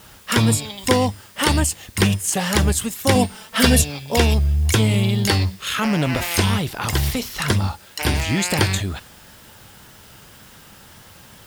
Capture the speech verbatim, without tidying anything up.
Hammers, four hammers, pizza hammers with four hammers all day long. Hammer number five, our fifth hammer. We've used our two